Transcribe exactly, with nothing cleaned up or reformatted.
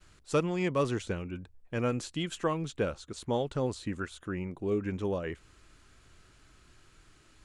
Suddenly a buzzer sounded, and on Steve Strong's desk a small teleceiver screen glowed into life.